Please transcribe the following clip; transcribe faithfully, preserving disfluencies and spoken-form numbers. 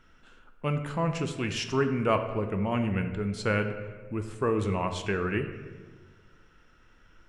unconsciously straightened up like a monument and said, with frozen austerity,